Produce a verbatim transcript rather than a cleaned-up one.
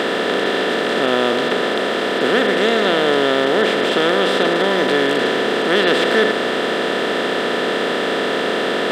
Um, as we begin our worship service, I'm going to read a script